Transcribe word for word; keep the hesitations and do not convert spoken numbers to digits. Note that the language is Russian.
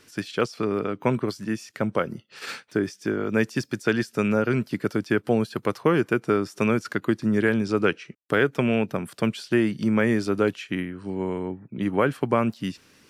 Сейчас конкурс десять компаний. То есть найти специалиста на рынке, который тебе полностью подходит, это становится какой-то нереальной задачей. Поэтому там в том числе и моей задачей в, и в Альфа-банке,